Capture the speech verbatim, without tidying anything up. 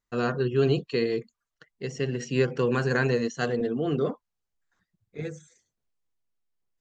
Salar de Uyuni, que es el desierto más grande de sal en el mundo. Es